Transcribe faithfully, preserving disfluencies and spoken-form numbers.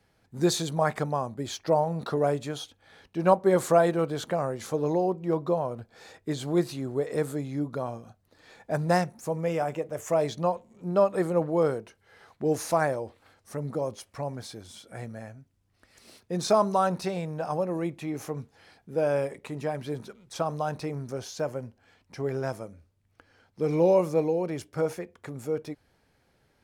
This is my command. Be strong, courageous. Do not be afraid or discouraged, for the Lord your God is with you wherever you go. And that, for me, I get the phrase, not, not even a word will fail from God's promises. Amen. In Psalm nineteen, I want to read to you from the King James, in Psalm nineteen, verse seven to eleven. The law of the Lord is perfect, converting